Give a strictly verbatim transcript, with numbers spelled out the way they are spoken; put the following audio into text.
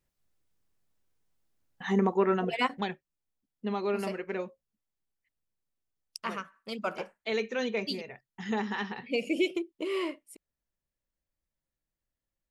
Ay, no me acuerdo el nombre. ¿Era? Bueno, no me acuerdo no el nombre, sé. pero... Ajá, bueno, no importa. Electrónica en sí. general. sí.